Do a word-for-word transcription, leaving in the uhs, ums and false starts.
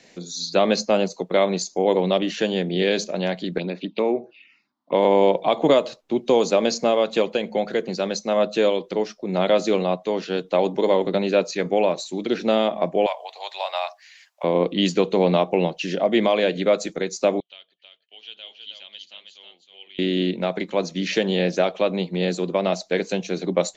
zamestnanecko-právnych sporov, navýšenie miest a nejakých benefitov. Akurát tuto zamestnávateľ, ten konkrétny zamestnávateľ trošku narazil na to, že tá odborová organizácia bola súdržná a bola odhodlaná ísť do toho naplno. Čiže aby mali aj diváci predstavu, tak, tak požiadavky zamestnancov boli napríklad zvýšenie základných miest o dvanásť percent, čo je zhruba